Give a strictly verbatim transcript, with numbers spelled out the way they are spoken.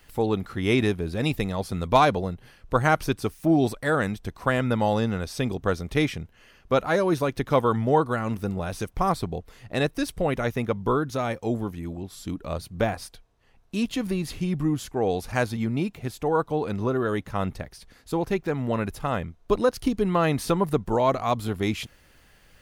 full and creative as anything else in the Bible, and perhaps it's a fool's errand to cram them all in in a single presentation, but I always like to cover more ground than less if possible, and at this point I think a bird's-eye overview will suit us best. Each of these Hebrew scrolls has a unique historical and literary context, so we'll take them one at a time, but let's keep in mind some of the broad observations.